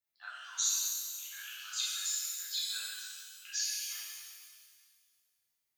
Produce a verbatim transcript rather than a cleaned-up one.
Ambos, en agrupaciones e intensidades, recibían